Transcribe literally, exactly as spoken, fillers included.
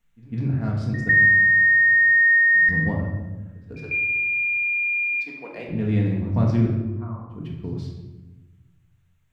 you didn't have since then. What? So it's two point eight million in KwaZulu pounds, which of course